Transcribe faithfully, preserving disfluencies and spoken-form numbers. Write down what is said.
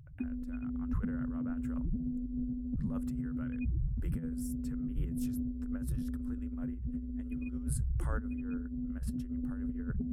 at uh, on Twitter at Rob Attrell. Would love to hear about it, because to me it's just the message is completely muddied, and you lose part of your messaging and part of your